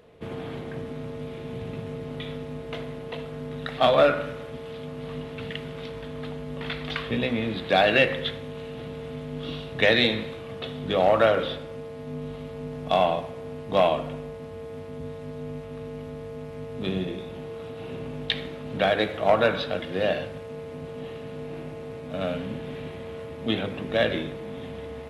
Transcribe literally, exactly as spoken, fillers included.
Our feeling is direct, carrying the orders of God. The direct orders are there and we have to carry